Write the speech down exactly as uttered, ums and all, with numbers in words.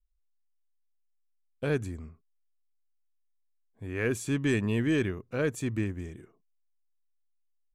один. Я себе не верю, а тебе верю.